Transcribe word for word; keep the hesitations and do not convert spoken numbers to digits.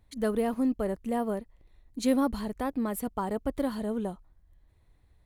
दौऱ्याहून परतल्यावर जेव्हा भारतात माझं पारपत्र हरवलं,